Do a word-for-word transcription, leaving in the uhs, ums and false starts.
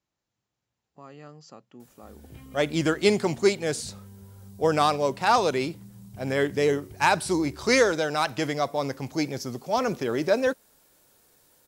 Right, either incompleteness or non-locality, and they're, they're absolutely clear they're not giving up on the completeness of the quantum theory, then they're